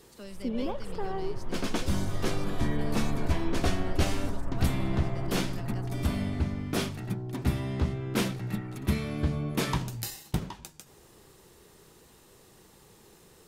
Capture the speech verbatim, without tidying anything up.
Esto es de veinte millones de euros.